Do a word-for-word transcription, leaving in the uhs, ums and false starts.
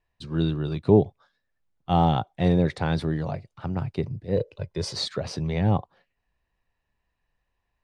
is really, really cool. Uh, and there's times where you're like, I'm not getting bit. Like, this is stressing me out.